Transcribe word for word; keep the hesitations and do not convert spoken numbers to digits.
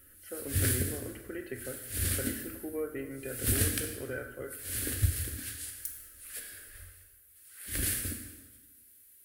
Unternehmer und Politiker verließen Kuba wegen der drohenden oder erfolgreichen